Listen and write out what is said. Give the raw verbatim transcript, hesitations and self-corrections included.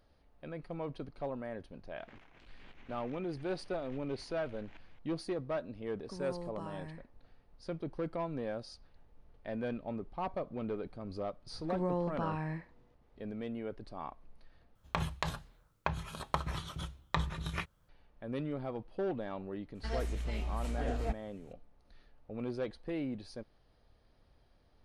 and then come over to the Color Management tab. Now in Windows Vista and Windows seven, you'll see a button here that says Color bar. Management. Simply click on this, and then on the pop-up window that comes up, select Scroll the printer bar. in the menu at the top. And then you'll have a pull down where you can select between automatic and manual. On Windows X P, you just simply